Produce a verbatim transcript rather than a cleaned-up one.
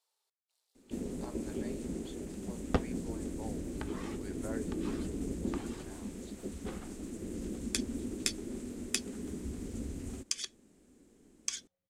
And the names of the people involved were very useful to the towns.